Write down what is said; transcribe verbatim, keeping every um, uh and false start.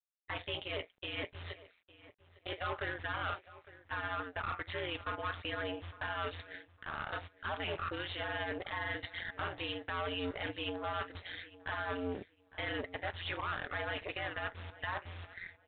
I think it it it opens up um, the opportunity for more feelings of uh, of inclusion and of being valued and being loved, um, and, and that's what you want, right? Like again, that's that's